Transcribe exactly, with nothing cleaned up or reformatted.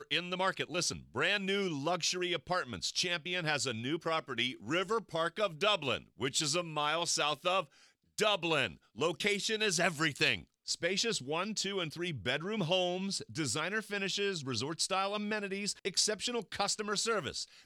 In the market, listen, brand new luxury apartments. Champion has a new property, River Park of Dublin, which is a mile south of Dublin. Location is everything. Spacious one, two, and three bedroom homes, designer finishes, resort-style amenities, exceptional customer service.